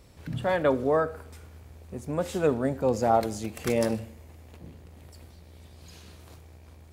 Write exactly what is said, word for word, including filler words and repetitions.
Trying to work as much of the wrinkles out as you can.